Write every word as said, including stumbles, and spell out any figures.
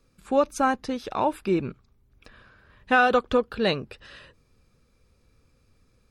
vorzeitig aufgeben. Herr Doktor Klenk,